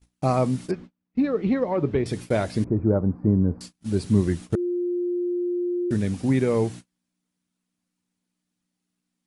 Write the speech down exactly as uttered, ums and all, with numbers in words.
Um, here, here are the basic facts in case you haven't seen this this movie. Named Guido.